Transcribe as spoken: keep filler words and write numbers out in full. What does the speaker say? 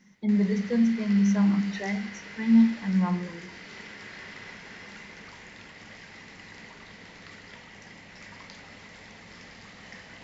In the distance came the sound of trains, ringing and rumbling.